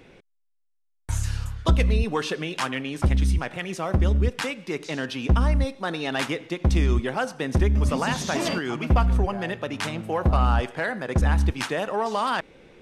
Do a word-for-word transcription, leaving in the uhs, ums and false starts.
Look at me, worship me on your knees. Can't you see my panties are filled with big dick energy? I make money and I get dick too. Your husband's dick was the last I screwed. We fucked for one minute, but he came for five. Paramedics asked if he's dead or alive.